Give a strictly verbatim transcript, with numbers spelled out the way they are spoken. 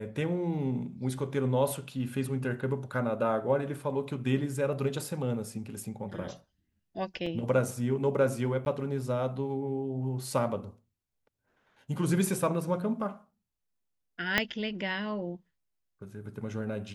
É, tem um, um escoteiro nosso que fez um intercâmbio para o Canadá agora, e ele falou que o deles era durante a semana, assim, que eles se encontravam. Ok. No Brasil, no Brasil é padronizado o sábado. Inclusive, esse sábado nós vamos acampar. Ai, que legal. Fazer- Vai ter uma jornadinha